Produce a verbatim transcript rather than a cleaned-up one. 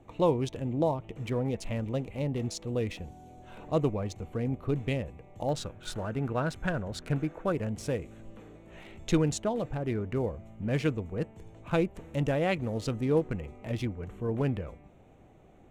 closed and locked during its handling and installation. Otherwise, the frame could bend. Also, sliding glass panels can be quite unsafe. To install a patio door, measure the width, height, and diagonals of the opening as you would for a window.